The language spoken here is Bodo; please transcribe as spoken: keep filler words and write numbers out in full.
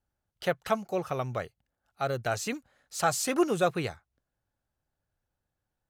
खेबथाम कल खालामबाय आरो दासिम सासेबो नुजाफैया!